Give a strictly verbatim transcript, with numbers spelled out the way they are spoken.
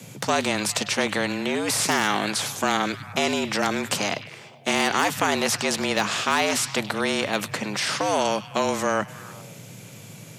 plugins to trigger new sounds from any drum kit. And I find this gives me the highest degree of control over